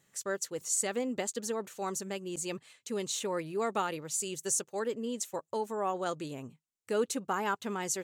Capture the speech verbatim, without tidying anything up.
Experts with seven best-absorbed forms of magnesium to ensure your body receives the support it needs for overall well-being. Go to bioptimizer